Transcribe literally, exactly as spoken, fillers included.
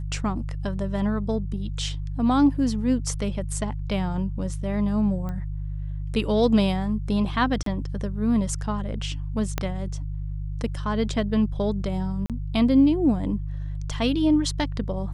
trunk of the venerable beech, among whose roots they had sat down, was there no more. The old man, the inhabitant of the ruinous cottage, was dead. The cottage had been pulled down, and a new one, tidy and respectable,